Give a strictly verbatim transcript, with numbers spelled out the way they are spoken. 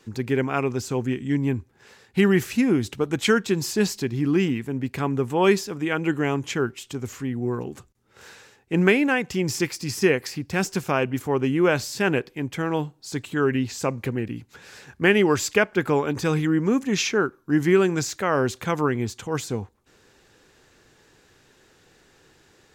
to get him out of the Soviet Union. He refused, but the church insisted he leave and become the voice of the underground church to the free world. In May nineteen sixty-six, he testified before the U S Senate Internal Security Subcommittee. Many were skeptical until he removed his shirt, revealing the scars covering his torso.